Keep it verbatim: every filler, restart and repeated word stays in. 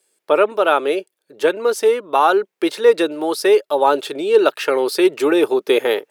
परंपरा में, जन्म से बाल पिछले जन्मों से अवांछनीय लक्षणों से जुड़े होते हैं।